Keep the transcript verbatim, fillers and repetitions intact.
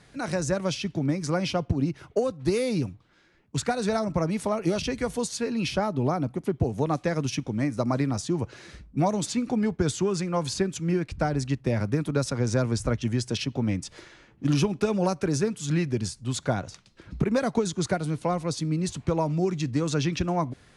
Na reserva Chico Mendes, lá em Chapuri, odeiam. Os caras viraram pra mim e falaram... Eu achei que eu fosse ser linchado lá, né? Porque eu falei, pô, vou na terra do Chico Mendes, da Marina Silva. Moram cinco mil pessoas em novecentos mil hectares de terra, dentro dessa reserva extrativista Chico Mendes. E juntamos lá trezentos líderes dos caras. Primeira coisa que os caras me falaram, falaram assim, ministro, pelo amor de Deus, a gente não aguenta.